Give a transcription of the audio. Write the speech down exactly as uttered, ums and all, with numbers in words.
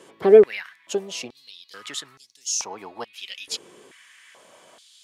他认为啊，遵循美德就是面对所有问题的一切。